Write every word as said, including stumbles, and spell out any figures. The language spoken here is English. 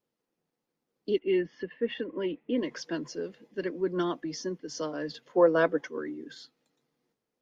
It is sufficiently inexpensive that it would not be synthesized for laboratory use.